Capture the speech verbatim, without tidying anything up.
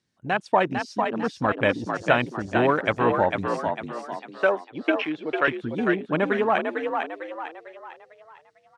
That's why the Sleep Number Smart Bed is designed for your ever-evolving sleep needs. So you can choose what's right for you whenever you like.